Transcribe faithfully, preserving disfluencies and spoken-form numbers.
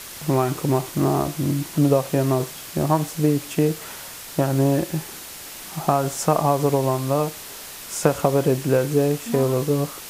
onlayn qiymatına, müdafiə nazirliyi hamısı deyib ki, yəni hadisə hazır olanda sizə xəbər ediləcək, şey olacaq.